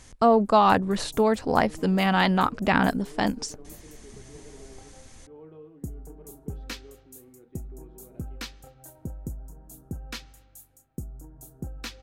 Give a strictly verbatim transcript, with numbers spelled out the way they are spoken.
Oh God, restore to life the man I knocked down at the fence.